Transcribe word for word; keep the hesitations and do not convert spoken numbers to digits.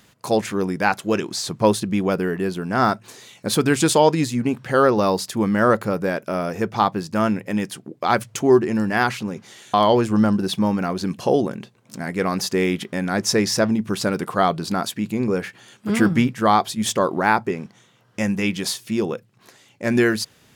culturally that's what it was supposed to be, whether it is or not. And so there's just all these unique parallels to America that uh, hip hop has done. And it's I've toured internationally. I always remember this moment. I was in Poland. And I get on stage, and I'd say seventy percent of the crowd does not speak English. But mm. your beat drops, you start rapping, and they just feel it. And there's